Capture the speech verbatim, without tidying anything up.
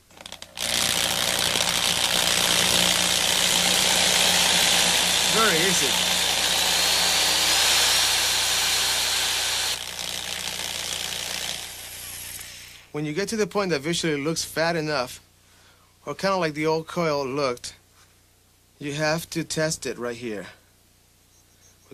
Very easy. When you get to the point that visually looks fat enough, or kind of like the old coil looked, you have to test it right here.